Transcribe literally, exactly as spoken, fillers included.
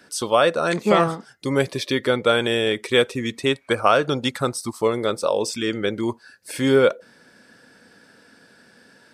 zu weit einfach. Ja. Du möchtest dir gern deine Kreativität behalten und die kannst du voll und ganz ausleben, wenn du für